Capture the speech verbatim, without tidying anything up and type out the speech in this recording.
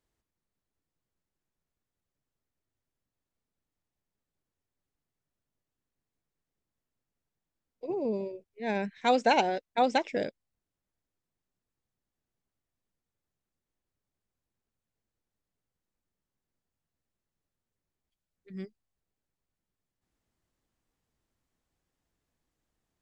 Oh, yeah. How was that? How was that trip? Hmm.